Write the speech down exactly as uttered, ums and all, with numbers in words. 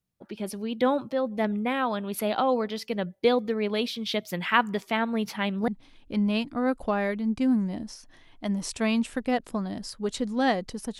Because if we don't build them now and we say, oh, we're just going to build the relationships and have the family time, innate or acquired in doing this, and the strange forgetfulness which had led to such